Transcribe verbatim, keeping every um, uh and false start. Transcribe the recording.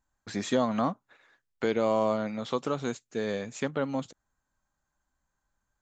posición, ¿no? Pero nosotros este, siempre hemos